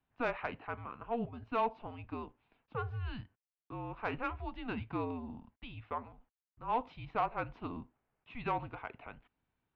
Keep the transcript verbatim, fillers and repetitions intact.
在海滩嘛，然后我们是要从一个算是呃海滩附近的一个地方，然后骑沙滩车去到那个海滩。